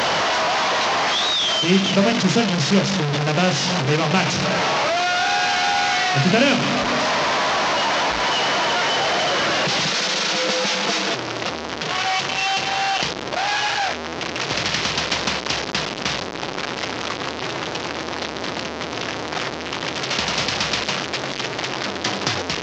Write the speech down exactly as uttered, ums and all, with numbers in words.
Et tu t'emmènes tout seul, bien sûr, parce qu'à la base, il va y avoir Max. À tout à l'heure.